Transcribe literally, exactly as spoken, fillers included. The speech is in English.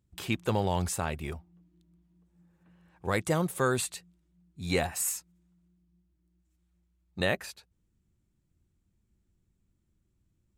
keep them alongside you. Write down first, yes. Next.